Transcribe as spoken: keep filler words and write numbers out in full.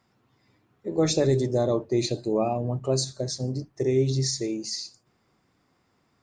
Eu gostaria de dar ao texto atual uma classificação de três de seis.